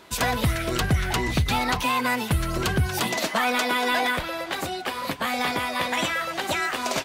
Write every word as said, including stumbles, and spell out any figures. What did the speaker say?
Mami, que no que mami, sí. Baila la la la, baila la la la.